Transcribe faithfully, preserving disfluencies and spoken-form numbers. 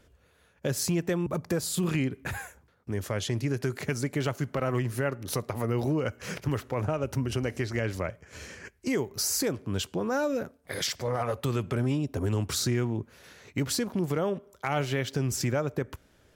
assim até me apetece sorrir. Nem faz sentido, até quer dizer que eu já fui parar ao inverno, só estava na rua, numa esplanada, mas onde é que este gajo vai? Eu sento na esplanada, a esplanada toda para mim, também não percebo. Eu percebo que no verão haja esta necessidade, até